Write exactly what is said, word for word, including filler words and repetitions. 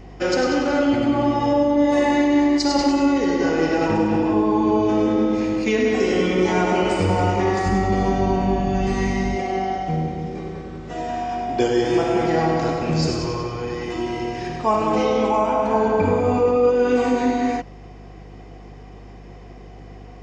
Chẳng đơn nói cho tôi lời đầu khiến tình nhạc phai phôi. Đời mất nhau thật rồi, con tim hóa